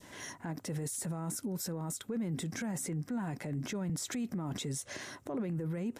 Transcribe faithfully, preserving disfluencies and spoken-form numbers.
Activists have asked, also asked women to dress in black and join street marches following the rape